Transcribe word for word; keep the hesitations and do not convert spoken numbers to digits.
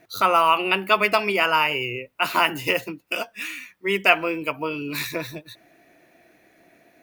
ขอร้องงั้นก็ไม่ต้องมีอะไรอาหารเย็นมีแต่มึงกับมึง